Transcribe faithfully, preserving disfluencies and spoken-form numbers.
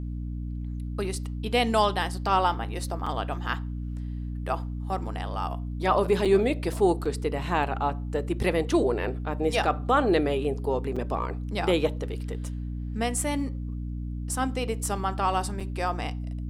Och just i den åldern så talar man just om alla de här då hormonella och... Ja, och vi har ju mycket fokus till det här, att till preventionen, att ni ska ja. banne mig inte gå och bli med barn. Ja. Det är jätteviktigt. Men sen, samtidigt som man talar så mycket om